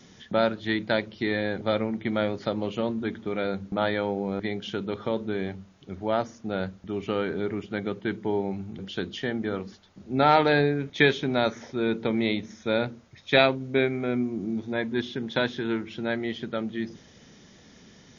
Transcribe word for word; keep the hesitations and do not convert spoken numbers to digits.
Bardziej takie warunki mają samorządy, które mają większe dochody własne, dużo różnego typu przedsiębiorstw. No ale cieszy nas to miejsce. Chciałbym w najbliższym czasie, żeby przynajmniej się tam gdzieś